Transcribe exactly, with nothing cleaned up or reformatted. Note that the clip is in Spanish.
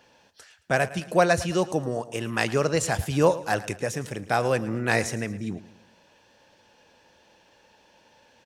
Para ti, ¿cuál ha sido como el mayor desafío al que te has enfrentado en una escena en vivo?